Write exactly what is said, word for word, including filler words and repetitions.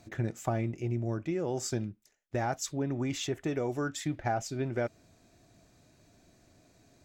couldn't find any more deals. And that's when we shifted over to passive investment.